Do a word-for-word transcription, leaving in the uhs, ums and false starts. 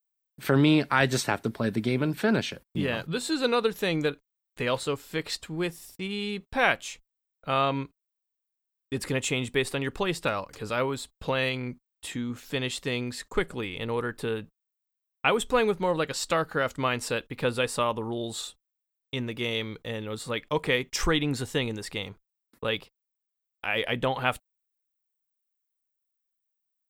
for me, I just have to play the game and finish it. Yeah, know? This is another thing that they also fixed with the patch. Um, it's going to change based on your playstyle, because I was playing to finish things quickly in order to... I was playing with more of like a StarCraft mindset because I saw the rules in the game, and it was like, okay, trading's a thing in this game. Like, I, I don't have